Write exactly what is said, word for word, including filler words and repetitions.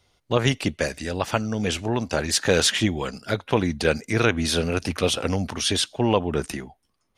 La Viquipèdia la fan només voluntaris que escriuen, actualitzen i revisen articles en un procés col·laboratiu.